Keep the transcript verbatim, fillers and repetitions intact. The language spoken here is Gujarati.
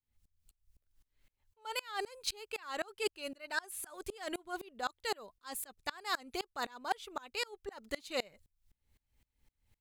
મને આનંદ છે કે આરોગ્ય કેન્દ્રના સૌથી અનુભવી ડોકટરો આ સપ્તાહના અંતે પરામર્શ માટે ઉપલબ્ધ છે.